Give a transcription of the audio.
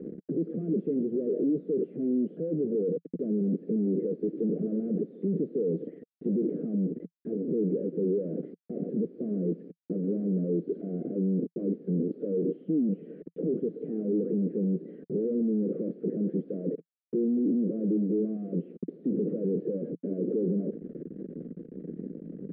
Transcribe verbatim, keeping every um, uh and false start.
This climate change as well also changed herbivore dominance in the ecosystem and allowed the pseudosaurs to become as big as they were, up to the size of rhinos uh, and bison. So huge tortoise cow-looking things roaming across the countryside, being eaten by these large super predator uh, gorgonauts.